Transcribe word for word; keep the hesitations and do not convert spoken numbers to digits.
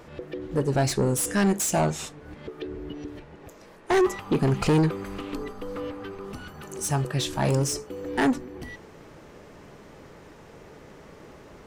The device will scan itself, and you can clean some cache files and